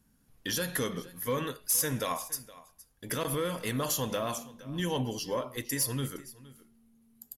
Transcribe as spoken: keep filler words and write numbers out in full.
Jacob von Sandrart, graveur et marchand d'art nurembourgeois, était son neveu.